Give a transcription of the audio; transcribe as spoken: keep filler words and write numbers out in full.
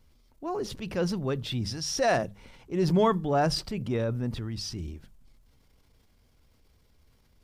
Well, it's because of what Jesus said. It is more blessed to give than to receive.